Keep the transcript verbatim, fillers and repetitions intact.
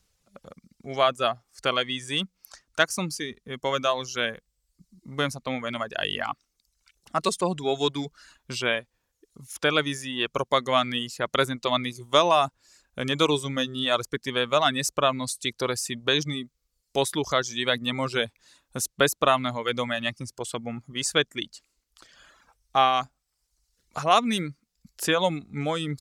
uvádza v televízii, tak som si povedal, že budem sa tomu venovať aj ja. A to z toho dôvodu, že v televízii je propagovaných a prezentovaných veľa nedorozumení a respektíve veľa nesprávností, ktoré si bežný poslucháč, divák nemôže z bezprávneho vedomia nejakým spôsobom vysvetliť. A hlavným cieľom mojím